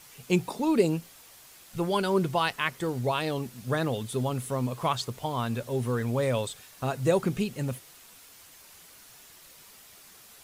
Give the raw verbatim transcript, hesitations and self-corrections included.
including the one owned by actor Ryan Reynolds, the one from across the pond over in Wales. Uh, they'll compete in the